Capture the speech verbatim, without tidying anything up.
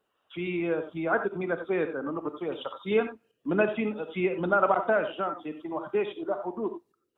في في عده ملفات انا نربط فيها شخصيا من ألفين في من أربعطاش جانفي ألفين وأحد عشر الى حدود